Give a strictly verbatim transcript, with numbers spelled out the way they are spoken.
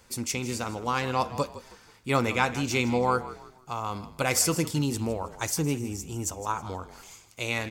some changes on the line and all, but, you know, and they got D J Moore, um, but I still think he needs more. I still think he needs, he needs a lot more. And